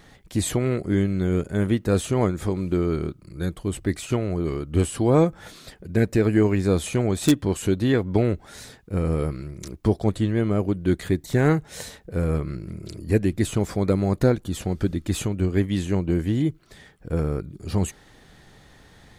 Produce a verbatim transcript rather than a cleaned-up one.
qui sont une invitation à une forme de d'introspection de soi, d'intériorisation aussi, pour se dire bon, euh, pour continuer ma route de chrétien, euh, il y a des questions fondamentales qui sont un peu des questions de révision de vie. Euh, j'en suis